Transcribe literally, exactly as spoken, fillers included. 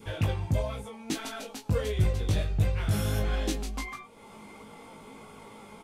Tell them boys I'm not afraid to let the